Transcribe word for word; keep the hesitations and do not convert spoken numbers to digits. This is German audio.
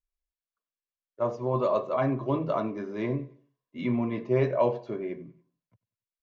Das wurde als ein Grund angesehen, die Immunität aufzuheben.